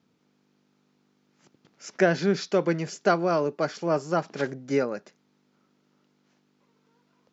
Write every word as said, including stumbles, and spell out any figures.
скажи чтобы не вставал и пошла завтрак делать